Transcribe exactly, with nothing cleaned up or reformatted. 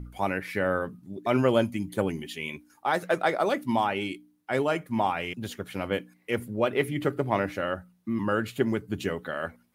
Punisher, unrelenting killing machine. I, I I liked my I liked my description of it. If what if you took the Punisher, merged him with the Joker,